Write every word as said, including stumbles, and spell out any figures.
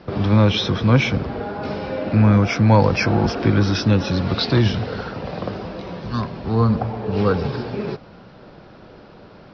двенадцать часов ночи. Мы очень мало чего успели заснять из бэкстейджа. Ну, вон Владик.